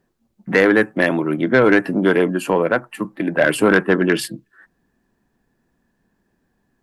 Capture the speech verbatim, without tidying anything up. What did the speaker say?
devlet memuru gibi öğretim görevlisi olarak Türk dili dersi öğretebilirsin.